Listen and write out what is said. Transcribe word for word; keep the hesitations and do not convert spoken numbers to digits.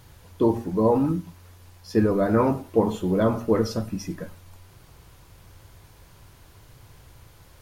Tuff Gong se lo ganó por su gran fuerza física.